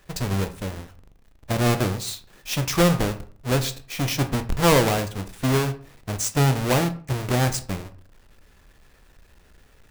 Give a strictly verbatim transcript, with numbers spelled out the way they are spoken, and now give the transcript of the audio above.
utterly at fair. At all this, she trembled lest she should be paralyzed with fear and stand white and gasping.